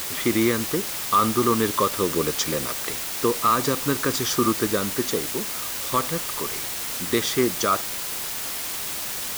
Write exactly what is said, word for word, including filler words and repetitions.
ফিরিয়ে আনতে আন্দোলনের কথাও বলেছিলেন আপনি। তো আজ আপনার কাছে শুরুতে জানতে চাইব, হঠাৎ করে দেশে জাত